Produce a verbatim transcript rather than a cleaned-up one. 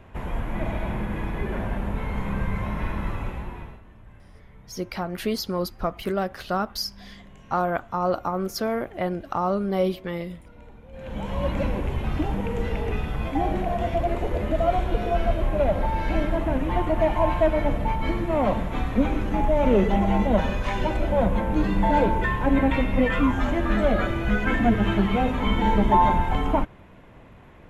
The country's most popular clubs are Al-Ansar and Al-Najmeh.